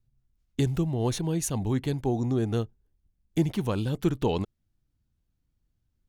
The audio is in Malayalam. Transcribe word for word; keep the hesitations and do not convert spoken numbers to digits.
എന്തോ മോശമായി സംഭവിക്കാൻ പോകുന്നു എന്ന് എനിക്ക് വല്ലാത്തൊരു തോന്നൽ.